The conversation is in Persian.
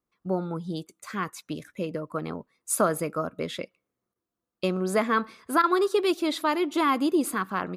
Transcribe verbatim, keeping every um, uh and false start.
با محیط تطبیق پیدا کنه و سازگار بشه. امروزه هم زمانی که به کشور جدیدی سفر